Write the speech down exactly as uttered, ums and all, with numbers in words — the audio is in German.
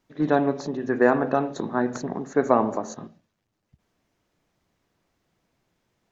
Mitglieder nutzen diese Wärme dann zum Heizen und für Warmwasser.